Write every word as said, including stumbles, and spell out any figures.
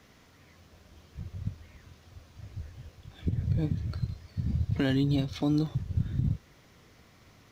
Con la línea de fondo